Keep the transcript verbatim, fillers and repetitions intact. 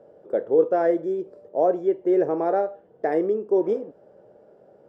कठोरता आएगी और ये तेल हमारा टाइमिंग को भी